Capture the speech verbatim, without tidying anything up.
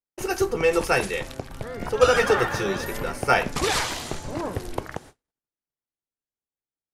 それがちょっとめんどくさいんで、そこだけちょっと注意してください。